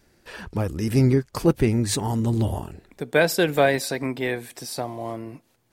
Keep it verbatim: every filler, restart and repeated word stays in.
by leaving your clippings on the lawn. The best advice I can give to someone